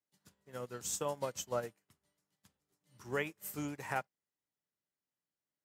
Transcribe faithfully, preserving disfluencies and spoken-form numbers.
You know, there's so much like great food happening